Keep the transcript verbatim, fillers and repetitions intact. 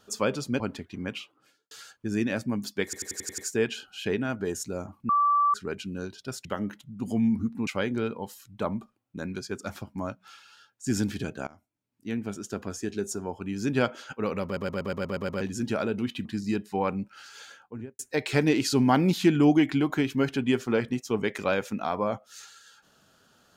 Zweites Tag-Team-Match. Wir sehen erstmal Backstage Shayna Baszler, Reginald, das Bank drum, Hypno Triangle of Dump, nennen wir es jetzt einfach mal. Sie sind wieder da. Irgendwas ist da passiert letzte Woche. Die sind ja, oder, oder bei, bei, bei, bei, bei, bei, bei, die sind ja alle durchdiplisiert worden. Und jetzt erkenne ich so manche Logiklücke. Ich möchte dir vielleicht nicht so weggreifen, aber